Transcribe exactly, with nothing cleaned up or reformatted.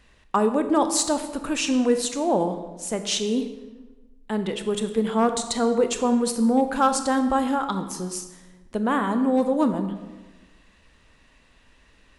"I would not stuff the cushion with straw," said she, and it would have been hard to tell which one was the more cast down by her answers, the man or the woman.